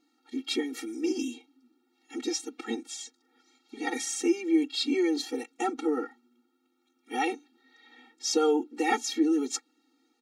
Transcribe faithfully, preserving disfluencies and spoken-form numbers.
You're cheering for me. I'm just the prince. You gotta save your cheers for the emperor. Right? So that's really what's